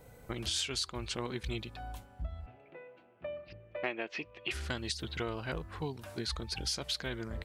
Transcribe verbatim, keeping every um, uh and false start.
Stress control if needed. And that's it. If you found this tutorial helpful, please consider subscribing.